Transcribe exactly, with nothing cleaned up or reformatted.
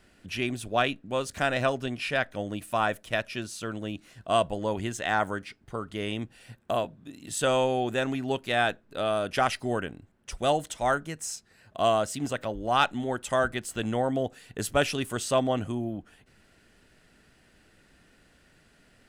James White was kind of held in check, only five catches, certainly uh, below his average per game. Uh, so then we look at uh, Josh Gordon, twelve targets. Uh, seems like a lot more targets than normal, especially for someone who